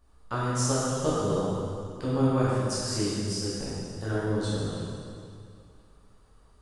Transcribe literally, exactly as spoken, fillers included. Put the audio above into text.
I had slept above the level, though my wife had succeeded in sleeping in our rose room.